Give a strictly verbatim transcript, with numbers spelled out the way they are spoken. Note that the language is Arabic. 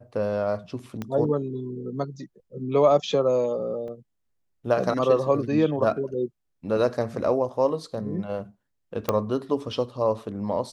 هتشوف الكورة. ايوه المجدي اللي هو قفشه لا كان عشان لسه مررها ما له دي نزلش، وراح هو لا جايب. ده ده كان في الأول خالص، كان ايه. آه، اتردت له فشاطها في المقص